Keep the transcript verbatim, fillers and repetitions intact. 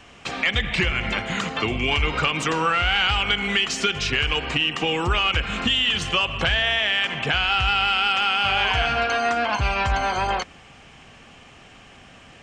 And a gun, the one who comes around and makes the gentle people run. He's the bad guy.